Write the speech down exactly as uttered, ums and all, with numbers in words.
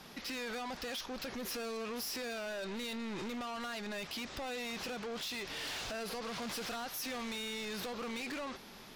Veoma teška utakmica, Rusija nije ni malo naivna ekipa i treba ući s dobrom koncentracijom i s dobrom igrom.